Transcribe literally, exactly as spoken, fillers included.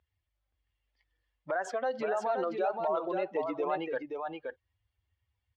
બનાસકાંઠા જિલ્લામાં નવજાત બાળકોને ત્યજી દેવાની દેવાની